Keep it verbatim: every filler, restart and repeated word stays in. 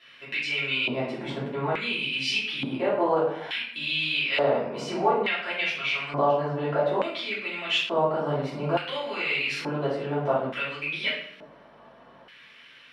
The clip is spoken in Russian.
эпидемии атипичной пневмонии, и Зики, и Эболы. И э, сегодня, конечно же, мы должны извлекать уроки и понимать, что оказались не готовы и соблюдать элементарные правила гигиены.